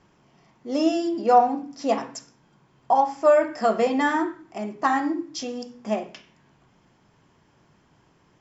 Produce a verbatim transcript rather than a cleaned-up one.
Lee Yong Kiat, Orfeur Cavenagh and Tan Chee Teck.